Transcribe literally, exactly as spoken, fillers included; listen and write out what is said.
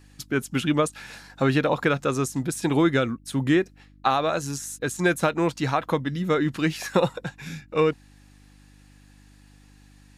jetzt beschrieben hast, aber ich hätte auch gedacht, dass es ein bisschen ruhiger zugeht. Aber es ist, es sind jetzt halt nur noch die Hardcore-Believer übrig. Und